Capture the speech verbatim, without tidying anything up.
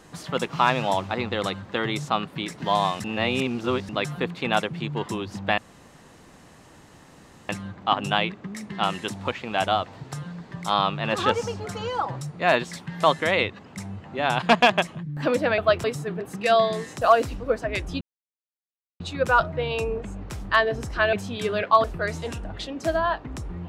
For the climbing wall, I think they're like thirty some feet long. Names like fifteen other people who spent a night um, just pushing that up. Um, and it's How just. How do you think you feel? Yeah, it just felt great. Yeah. Coming to my like places of skills, to all these people who are going to teach you about things, and this is kind of to learn all the first introduction to that.